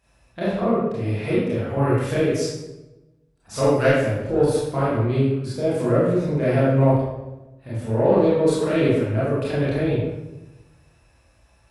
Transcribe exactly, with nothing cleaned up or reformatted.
I've heard they hate their horrid fates. I saw Rex and Paul's fight on me, who stand for everything they have not, and for all they most crave and never can attain.